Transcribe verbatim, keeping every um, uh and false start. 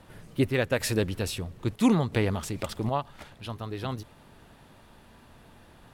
qui était la taxe d'habitation, que tout le monde paye à Marseille. Parce que moi, j'entends des gens dire